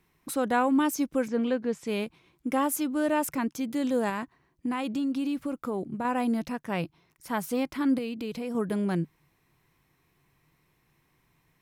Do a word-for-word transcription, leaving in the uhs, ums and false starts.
संसदआव मासिफोरजों लोगोसे गासिबो राजखान्थि दोलोआ नायदिंगिरिफोरखौ बारायनो थाखाय सासे थान्दै दैथायहरदोंमोन।